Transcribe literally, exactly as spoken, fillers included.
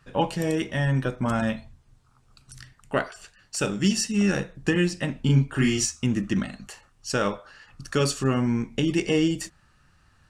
Okay, and got my graph. So we see that there is an increase in the demand. So it goes from eighty-eight